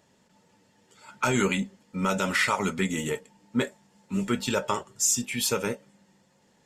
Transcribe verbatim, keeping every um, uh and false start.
Ahurie, madame Charles bégayait: — Mais, mon petit Lapin, si tu savais...